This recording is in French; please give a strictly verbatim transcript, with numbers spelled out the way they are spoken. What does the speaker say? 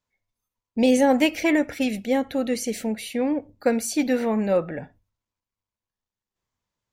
Mais un décret le prive bientôt de ces fonctions, comme ci-devant nobles.